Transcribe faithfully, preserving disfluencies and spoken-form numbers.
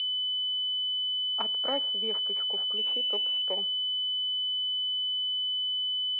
отправь весточку включи топ сто